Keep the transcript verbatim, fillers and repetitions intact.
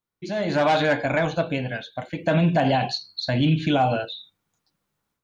La cornisa és a base de carreus de pedres, perfectament tallats, seguint filades.